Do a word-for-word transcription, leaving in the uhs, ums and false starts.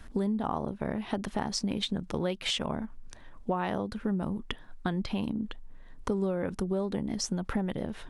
Linda Oliver had the fascination of the lake shore, wild, remote, untamed, the lure of the wilderness and the primitive.